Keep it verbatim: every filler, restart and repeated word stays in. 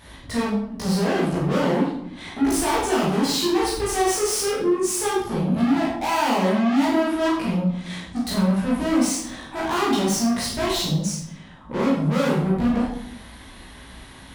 to deserve the word. And besides all this, she must possess a certain something in her air and manner of walking, the tone of her voice, her address and expressions, or the word would be but